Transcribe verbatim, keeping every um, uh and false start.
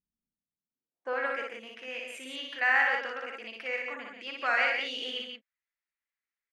Todo lo que tiene que sí, claro, todo lo que tiene que ver con el tiempo. A ver, y y